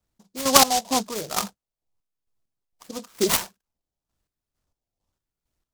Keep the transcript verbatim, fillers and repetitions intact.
因为外卖太贵了，吃不起。